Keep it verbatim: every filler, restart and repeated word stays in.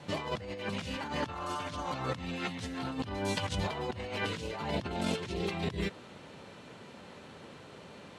Oh baby, I love you. Oh baby, I need you.